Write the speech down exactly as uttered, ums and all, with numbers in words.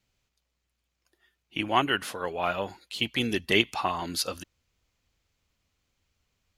He wandered for a while, keeping the date palms of the